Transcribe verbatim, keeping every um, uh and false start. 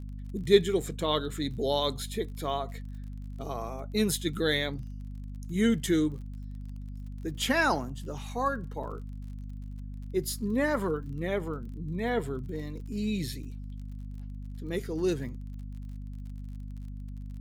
with digital photography, blogs, TikTok, uh, Instagram, YouTube. The challenge, the hard part, it's never, never, never been easy to make a living